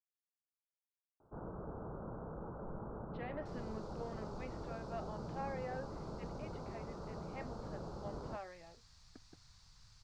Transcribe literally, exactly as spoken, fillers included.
Jamieson was born in Westover, Ontario and educated in Hamilton, Ontario.